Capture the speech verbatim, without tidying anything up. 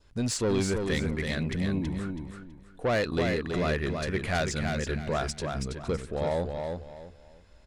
Then slowly the thing began to move. Quietly it glided to the chasm it had blasted in the cliff wall.